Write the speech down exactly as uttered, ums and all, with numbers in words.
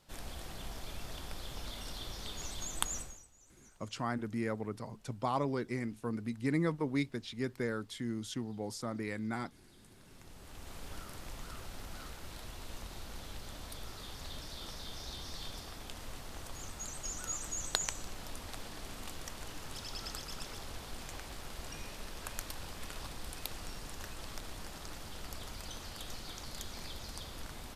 of trying to be able to, to bottle it in from the beginning of the week that you get there to Super Bowl Sunday and not